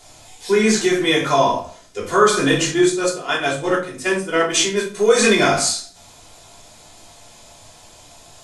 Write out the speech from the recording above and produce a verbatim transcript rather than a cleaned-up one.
Please give me a call. The person that introduced us to IMAZ Water contends that our machine is poisoning us.